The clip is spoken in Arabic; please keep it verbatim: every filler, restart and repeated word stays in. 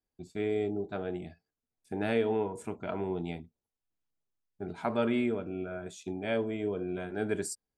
ألفين وتمانية في نهائي أمم أفريقيا عموما يعني. الحضري ولا الشناوي ولا نادر الس-